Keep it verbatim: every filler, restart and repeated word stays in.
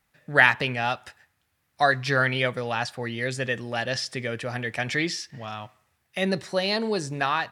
wrapping up our journey over the last four years that had led us to go to one hundred countries. Wow. And the plan was not